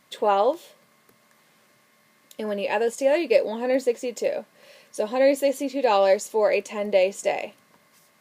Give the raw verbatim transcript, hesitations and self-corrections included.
twelve. And when you add those together, you get one hundred sixty-two. So one hundred sixty-two dollars for a ten day stay.